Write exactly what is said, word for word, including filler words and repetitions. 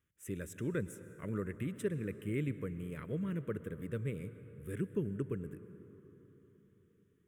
சில ஸ்டூடண்ட்ஸ் அவங்களோட டீச்சருங்களை கேலி பண்ணி அவமானப்படுத்துற விதமே வெறுப்பை உண்டு பண்ணுது.